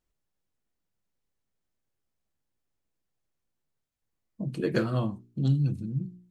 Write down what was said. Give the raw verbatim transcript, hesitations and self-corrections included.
Oh, que legal. Uhum.